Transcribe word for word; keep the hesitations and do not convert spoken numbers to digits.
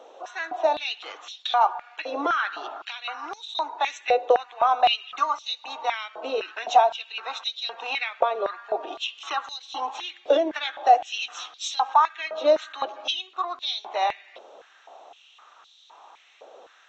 Să înțelegeți că primarii, care nu sunt peste tot oameni deosebit de abili în ceea ce privește cheltuirea banilor publici, se vor simți îndreptățiți să facă gesturi imprudente